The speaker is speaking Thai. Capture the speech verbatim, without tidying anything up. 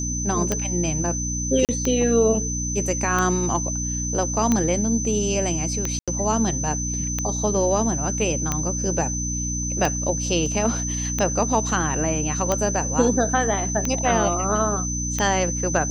น้องจะเป็นเน้นแบบชิวกิจกรรมออกแล้วก็เหมือนเล่นดนตรีอะไรเงี้ยชิวๆเพราะว่าเหมือนแบบพอเขารู้ว่าเหมือนว่าเกรดน้องก็คือแบบแบบโอเคแค่แบบก็พอผ่านอะไรอย่างเงี้ยเขาก็จะแบบว่า คือเธอเข้าใจเข้าใจไม่เป็น อ๋อ อะไรใช่คือแบบ